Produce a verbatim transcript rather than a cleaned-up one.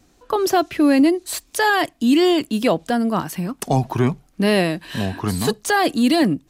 검사표에는 숫자 일 이게 없다는 거 아세요? 어, 그래요? 네. 어, 그랬나? 숫자 일은